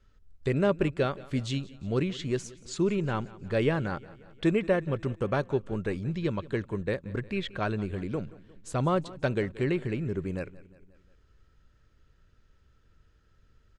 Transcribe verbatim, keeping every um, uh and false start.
தென்னாப்பிரிக்கா, Fiji, Mauritius, Suriname, Guyana, Trinidad மற்றும் Tobago போன்ற இந்திய மக்கள் கொண்ட பிரிட்டிஷ் காலனிகளிலும் சமாஜ் தங்கள் கிளைகளை நிறுவினர்.